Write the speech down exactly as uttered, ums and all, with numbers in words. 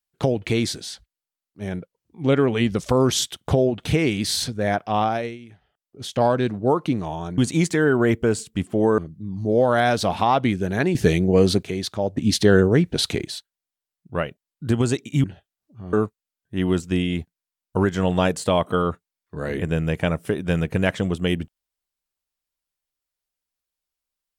cold cases. And literally the first cold case that I started working on. It was East Area Rapist before. More as a hobby than anything was a case called the East Area Rapist case. Right. Did, was it he, uh, he was the original Night Stalker. Right. And then they kind of, then the connection was made.